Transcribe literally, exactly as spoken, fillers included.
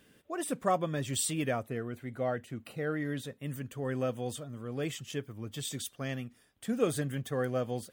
What is the problem as you see it out there with regard to carriers and inventory levels and the relationship of logistics planning to those inventory levels